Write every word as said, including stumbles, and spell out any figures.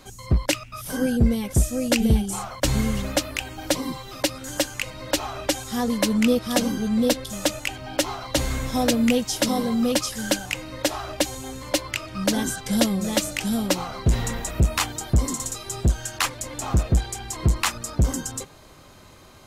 Free Max, Free Max. Mm. Hollywood Nick, Hollywood Nicky. Harlem Matron, Harlem Matron. Let's go, let's go.